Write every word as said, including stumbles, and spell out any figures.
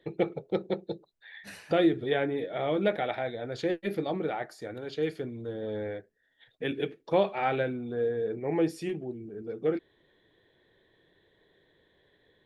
طيب يعني هقول لك على حاجه، انا شايف الامر العكس. يعني انا شايف ان آه، الابقاء على ال- ان هم يسيبوا ال- الايجار